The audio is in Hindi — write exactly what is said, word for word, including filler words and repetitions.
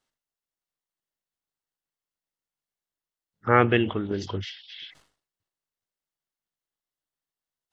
हाँ बिल्कुल बिल्कुल।